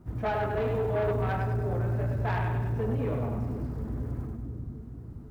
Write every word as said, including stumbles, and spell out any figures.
try to label all of my supporters as fascists and neo-Nazis.